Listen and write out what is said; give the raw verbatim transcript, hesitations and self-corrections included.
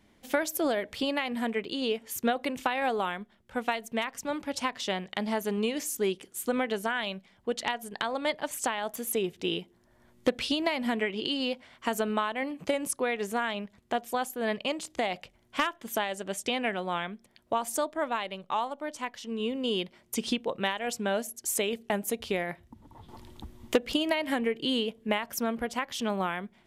First Alert P nine hundred E Smoke and Fire Alarm provides maximum protection and has a new, sleek, slimmer design which adds an element of style to safety. The P nine hundred E has a modern, thin square design that's less than an inch thick, half the size of a standard alarm, while still providing all the protection you need to keep what matters most safe and secure. The P nine hundred E Maximum Protection Alarm